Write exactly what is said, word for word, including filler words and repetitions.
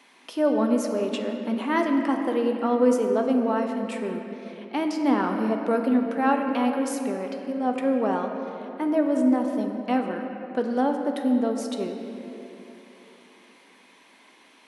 Keel won his wager, and had in Catherine always a loving wife and true. And now he had broken her proud and angry spirit, he loved her well, and there was nothing, ever, but love between those two.